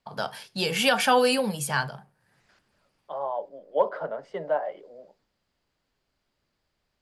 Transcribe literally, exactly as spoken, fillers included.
好的，也是要稍微用一下的。啊，我我可能现在我